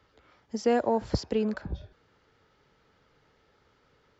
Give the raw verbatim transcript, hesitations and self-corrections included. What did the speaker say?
зе оффспринг